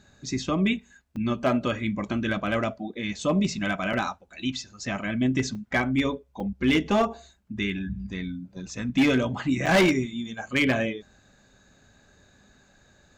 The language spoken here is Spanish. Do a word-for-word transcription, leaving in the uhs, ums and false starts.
apocalipsis zombie, no tanto es importante la palabra eh, zombie, sino la palabra apocalipsis. O sea, realmente es un cambio completo del, del, del sentido de la humanidad y de, y de las reglas de...